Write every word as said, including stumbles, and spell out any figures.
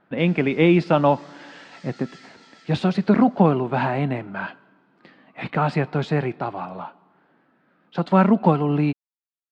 Enkeli ei sano, että, että jos olisit rukoillut vähän enemmän, ehkä asiat olisi eri tavalla. Sä oot vaan rukoillut liikaa.